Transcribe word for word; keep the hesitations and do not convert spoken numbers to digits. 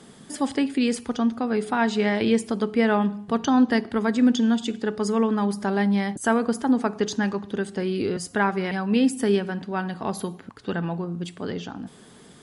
W tej chwili jest w początkowej fazie, jest to dopiero początek. Prowadzimy czynności, które pozwolą na ustalenie całego stanu faktycznego, który w tej sprawie miał miejsce i ewentualnych osób, które mogłyby być podejrzane.